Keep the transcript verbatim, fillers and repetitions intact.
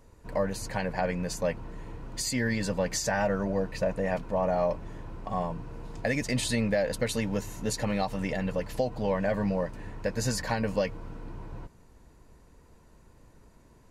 artists kind of having this like series of like sadder works that they have brought out. Um, I think it's interesting that, especially with this coming off of the end of like Folklore and Evermore, that this is kind of like